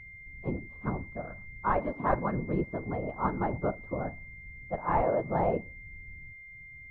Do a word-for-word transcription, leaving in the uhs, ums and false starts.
encounter. I just had one recently on my book tour that I was like,